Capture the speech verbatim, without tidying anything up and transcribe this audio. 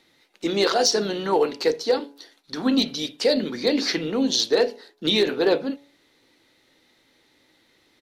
imi ɣas amennuɣ n Katya d win i d-yekkan mgal kennu sdat n yirebraben